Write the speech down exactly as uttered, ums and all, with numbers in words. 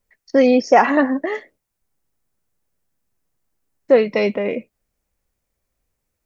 试一下。对对对。